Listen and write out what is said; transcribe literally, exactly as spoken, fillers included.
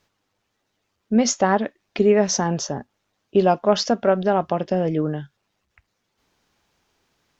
Més tard, crida Sança i l'acosta prop de la Porta de Lluna.